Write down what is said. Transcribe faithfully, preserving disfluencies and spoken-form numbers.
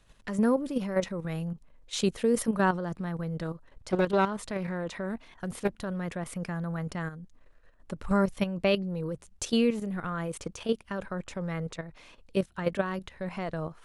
As nobody heard her ring, she threw some gravel at my window, till at last I heard her and slipped on my dressing gown and went down. The poor thing begged me with tears in her eyes to take out her tormentor if I dragged her head off.